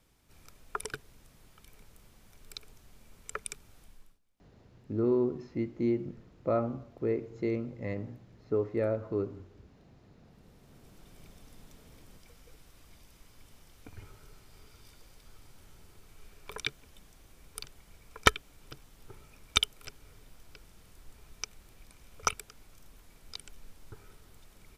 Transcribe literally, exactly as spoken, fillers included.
Lu Suitin, Pang Guek Cheng and Sophia Hull.